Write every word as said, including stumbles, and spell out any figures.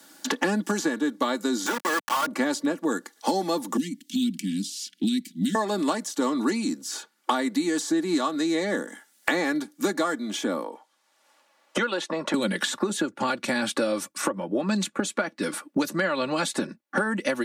And presented by the Zoomer Podcast Network, home of great podcasts like Marilyn Lightstone Reads, Idea City on the Air, and The Garden Show. You're listening to an exclusive podcast of From a Woman's Perspective with Marilyn Weston, heard every